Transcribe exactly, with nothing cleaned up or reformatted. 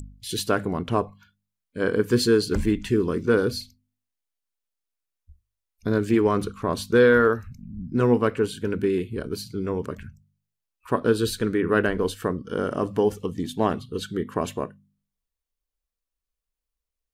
let's just stack them on top. Uh, if this is a V two like this, and then V one's across there, normal vectors is going to be, yeah, this is the normal vector. It's just going to be right angles from uh, of both of these lines. That's going to be a cross product.